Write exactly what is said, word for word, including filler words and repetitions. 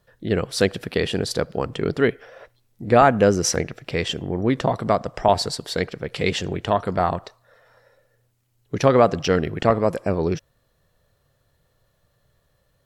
You know, sanctification is step one, two, and three. God does the sanctification. When we talk about the process of sanctification, we talk about we talk about the journey. We talk about the evolution.